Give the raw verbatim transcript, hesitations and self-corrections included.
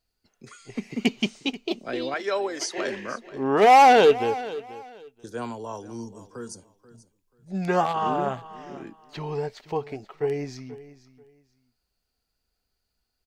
Like, why you always sweating, bro? Run! Because they don't allow lube in prison. Nah. Yo, that's fucking crazy.